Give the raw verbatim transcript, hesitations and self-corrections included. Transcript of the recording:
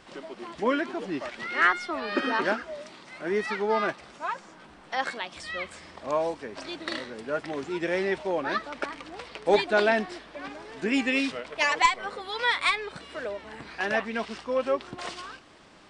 Moeilijk of niet? Ja, het is wel moeilijk. Ja. Ja? En wie heeft er gewonnen? Wat? Uh, gelijk gespeeld. Oh, oké. Okay. Okay, dat is mooi. Iedereen heeft gewonnen, hè? Hoog talent. drie drie. Ja, we hebben gewonnen en verloren. En ja. Heb je nog gescoord ook?